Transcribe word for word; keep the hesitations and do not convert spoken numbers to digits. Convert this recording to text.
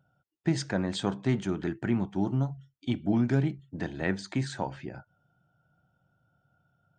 Pesca nel sorteggio del primo turno i bulgari del Levski Sofia.